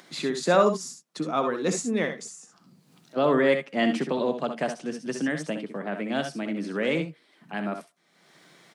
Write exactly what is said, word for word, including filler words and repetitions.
yourselves to our listeners. Hello, Rick and Triple O podcast lis- listeners. Thank you for having us. My name is Ray. I'm a